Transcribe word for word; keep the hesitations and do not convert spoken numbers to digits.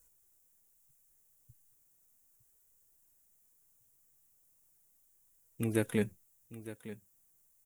Exactly, exactly.